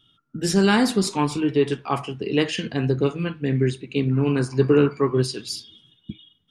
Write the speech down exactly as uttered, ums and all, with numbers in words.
This alliance was consolidated after the election and the government members became known as Liberal Progressives.